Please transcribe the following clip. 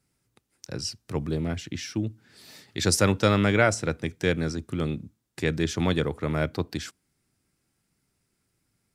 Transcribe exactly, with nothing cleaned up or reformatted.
ez problémás issue. És aztán utána meg rá szeretnék térni, ez egy külön kérdés a magyarokra, mert ott is